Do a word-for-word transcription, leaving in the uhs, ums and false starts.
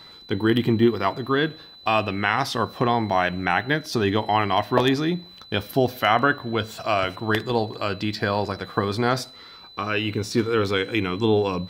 The grid, you can do it without the grid. Uh, the masks are put on by magnets, so they go on and off real easily. They have full fabric with uh, great little uh, details like the crow's nest. Uh, you can see that there's a you know little uh,